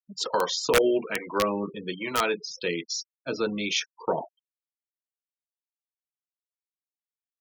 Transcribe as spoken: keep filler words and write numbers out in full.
are sold and grown in the United States as a niche crop.